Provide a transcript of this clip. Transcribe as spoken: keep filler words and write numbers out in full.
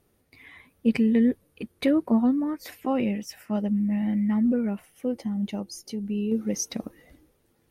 It took almost four years for the number of full-time jobs to be restored.